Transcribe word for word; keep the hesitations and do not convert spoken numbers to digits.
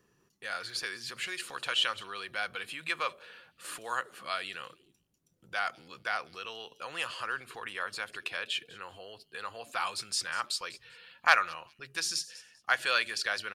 Yeah, I was gonna say, I'm sure these four touchdowns were really bad, but if you give up four, uh, you know, that that little, only one hundred forty yards after catch in a whole in a whole thousand snaps, like, I don't know, like this is, I feel like this guy's been